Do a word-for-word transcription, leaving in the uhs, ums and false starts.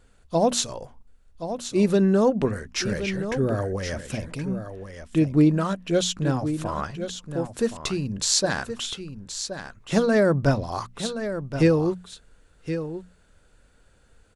Also, also even nobler treasure to our way of thinking, did we not just now find, for fifteen cents, Hilaire Belloc's Hill, Hill,